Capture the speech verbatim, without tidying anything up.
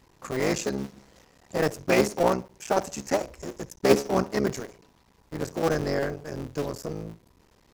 creation, and it's based on shots that you take. It's based on imagery. You're just going in there and, and doing some